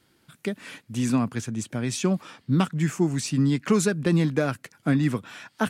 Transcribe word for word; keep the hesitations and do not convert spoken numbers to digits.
Dix ans après sa disparition, Marc Dufaux vous signez Close-up Daniel Dark, un livre